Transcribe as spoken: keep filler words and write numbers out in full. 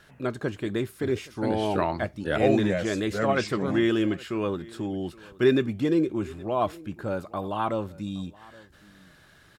Not to cut you, Cake, they finished strong, finished strong. at the yeah. end oh, of the yes. gen. They Very started strong. to really mature the tools. But in the beginning, it was rough because a lot of the